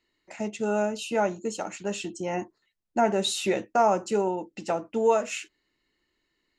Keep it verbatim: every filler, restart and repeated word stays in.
开车需要一个小时的时间，那儿的雪道就比较多，是